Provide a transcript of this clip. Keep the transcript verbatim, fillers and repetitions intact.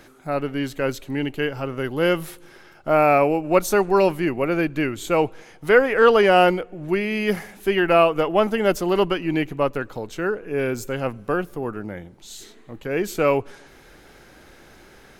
How do these guys communicate? How do they live? Uh, what's their worldview? What do they do? So very early on, we figured out that one thing that's a little bit unique about their culture is they have birth order names. Okay, so